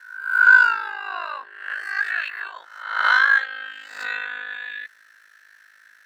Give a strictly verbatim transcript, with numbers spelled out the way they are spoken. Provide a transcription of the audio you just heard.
Oh, that's really cool. One, two...